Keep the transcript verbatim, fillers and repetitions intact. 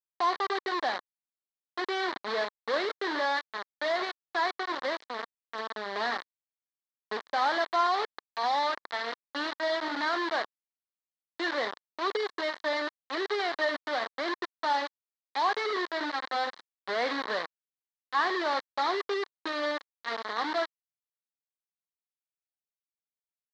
All the way back. Today we are going to learn a very exciting lesson in math. It's all about odd and even numbers. Children, through this lesson, you'll be able to identify odd and even numbers very well. And your counting skills and number